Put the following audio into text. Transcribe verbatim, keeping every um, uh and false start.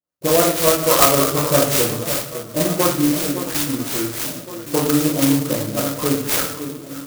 Lord, for our profession, and for these excuses, for being anything but quick.